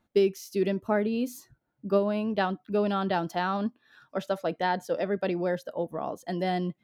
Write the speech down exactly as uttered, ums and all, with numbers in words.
big student parties going down going on downtown or stuff like that. So everybody wears the overalls. And then